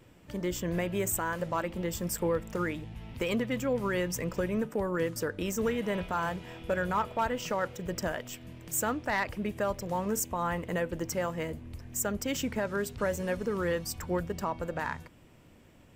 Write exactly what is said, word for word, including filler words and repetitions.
condition may be assigned a body condition score of three. The individual ribs, including the foreribs, are easily identified but are not quite as sharp to the touch. Some fat can be felt along the spine and over the tailhead. Some tissue cover is present over the ribs toward the top of the back.